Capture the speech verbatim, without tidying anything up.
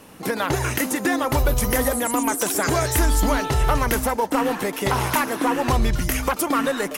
Pena, it's then I went to me, my mama. Since when I'm a fabo, I won't pick it. I can call mommy be, but to my leg,